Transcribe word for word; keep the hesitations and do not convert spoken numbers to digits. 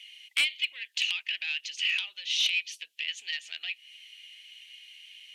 And I think we're talking about just how this shapes the business. And I'd like